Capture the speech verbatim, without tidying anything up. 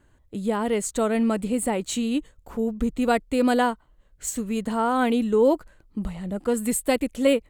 या रेस्टॉरंटमध्ये जायची खूप भीती वाटतेय मला. सुविधा आणि लोक भयानकच दिसतायत इथले.